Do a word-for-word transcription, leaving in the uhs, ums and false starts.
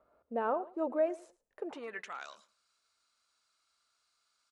Now, Your Grace, continue the trial.